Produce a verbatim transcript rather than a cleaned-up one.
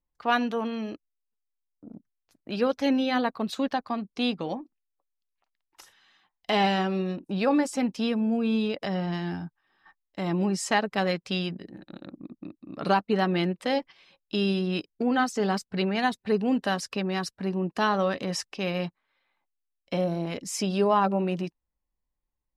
cuando yo tenía la consulta contigo, eh, yo me sentí muy, eh, eh, muy cerca de ti eh, rápidamente, y una de las primeras preguntas que me has preguntado es que eh, si yo hago meditación